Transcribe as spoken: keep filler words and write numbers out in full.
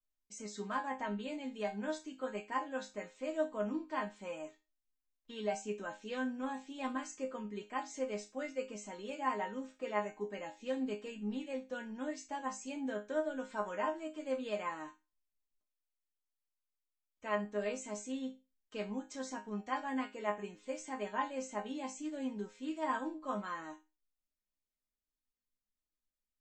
Se sumaba también el diagnóstico de Carlos tercero con un cáncer. Y la situación no hacía más que complicarse después de que saliera a la luz que la recuperación de Kate Middleton no estaba siendo todo lo favorable que debiera. Tanto es así, que muchos apuntaban a que la princesa de Gales había sido inducida a un coma.